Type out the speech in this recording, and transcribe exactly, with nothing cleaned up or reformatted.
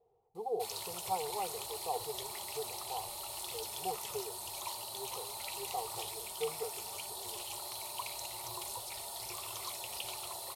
如果我们先看外媒的照片跟影片的话，呃，莫斯科有一个街道上面真的是蛮多人。